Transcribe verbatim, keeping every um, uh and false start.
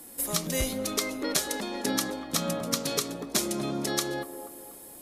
for me.